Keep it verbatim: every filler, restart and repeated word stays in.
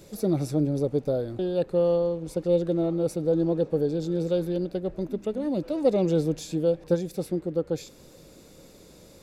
Wszyscy nas z chęcią zapytają. Jako sekretarz generalny O S D nie mogę powiedzieć, że nie zrealizujemy tego punktu programu i to uważam, że jest uczciwe też i w stosunku do Kościoła.